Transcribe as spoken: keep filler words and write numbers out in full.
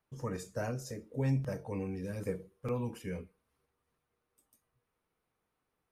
Forestal se cuenta con unidades de producción.